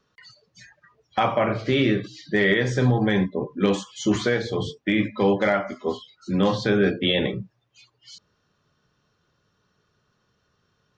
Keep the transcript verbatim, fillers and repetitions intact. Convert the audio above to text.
A partir de ese momento, los sucesos discográficos no se detienen.